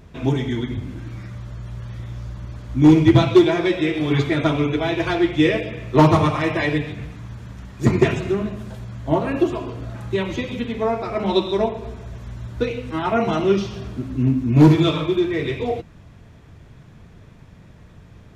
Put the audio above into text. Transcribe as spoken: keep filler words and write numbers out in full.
Muri gue nun di batu dah beje, murisnya tak boleh dipakai dah beje, lota pakai tak beje. Zingjar sedulur, orang itu sok, tiap usia itu tipe orang tak ada modal korok, tapi orang manus murid lah aku tu dia, oh